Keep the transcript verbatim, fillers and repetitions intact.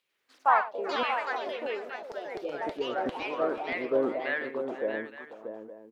Very good, very good.